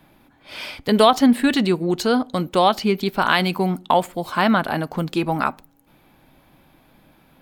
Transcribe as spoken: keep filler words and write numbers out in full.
Denn dorthin führte die Route und dort hielt die Vereinigung Aufbruch Heimat eine Kundgebung ab.